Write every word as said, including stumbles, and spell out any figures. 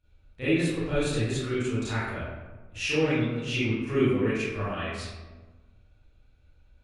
Davis proposed to his crew to attack her, assuring them that she would prove a rich prize.